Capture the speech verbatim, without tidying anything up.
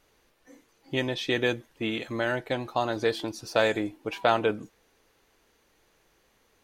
He initiated the American Colonization Society, which founded